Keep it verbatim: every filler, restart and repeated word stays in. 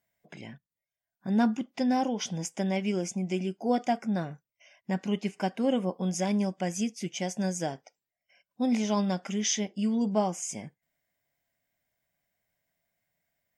Она будто нарочно становилась недалеко от окна, напротив которого он занял позицию час назад. Он лежал на крыше и улыбался.